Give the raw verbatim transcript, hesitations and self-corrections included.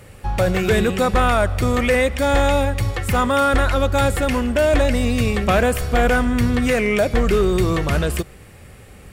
పని వెనుకబాటు లేక సమాన అవకాశం ఉండాలని పరస్పరం ఎల్లప్పుడూ మనసు